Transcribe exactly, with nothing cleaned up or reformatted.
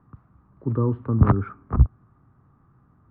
Куда установишь?